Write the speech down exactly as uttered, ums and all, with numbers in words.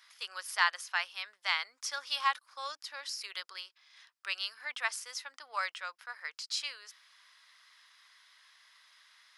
Nothing would satisfy him then till he had clothed her suitably, bringing her dresses from the wardrobe for her to choose.